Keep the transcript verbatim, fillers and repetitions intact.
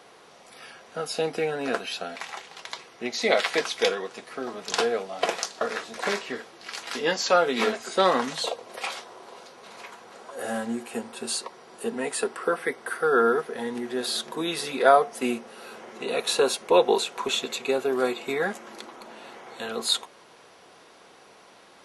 Now, same thing on the other side. You can see how it fits better with the curve of the veil line. Alright, you take your the inside of your thumbs, and you can just, it makes a perfect curve, and you just squeegee out the the excess bubbles. You push it together right here, and it'll squeeze.